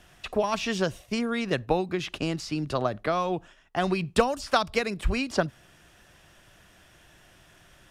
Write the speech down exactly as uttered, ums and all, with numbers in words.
squashes a theory that Bogusz can't seem to let go. And we don't stop getting tweets on